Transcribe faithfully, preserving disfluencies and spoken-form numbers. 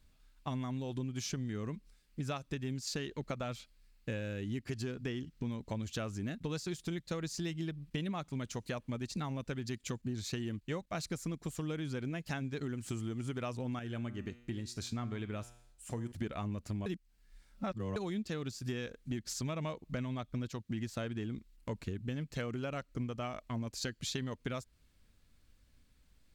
anlamlı olduğunu düşünmüyorum. Mizah dediğimiz şey o kadar e, yıkıcı değil. Bunu konuşacağız yine. Dolayısıyla üstünlük teorisiyle ilgili benim aklıma çok yatmadığı için anlatabilecek çok bir şeyim yok. Başkasının kusurları üzerinden kendi ölümsüzlüğümüzü biraz onaylama gibi bilinç dışından böyle biraz soyut bir anlatım var. Oyun teorisi diye bir kısım var ama ben onun hakkında çok bilgi sahibi değilim. Okey. Benim teoriler hakkında da anlatacak bir şeyim yok. Biraz